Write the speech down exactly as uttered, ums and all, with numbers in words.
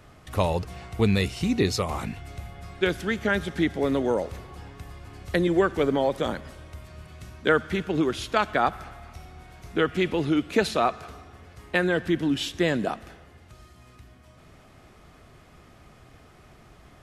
called When the Heat Is On. There are three kinds of people in the world, and you work with them all the time. There are people who are stuck up, there are people who kiss up, and there are people who stand up.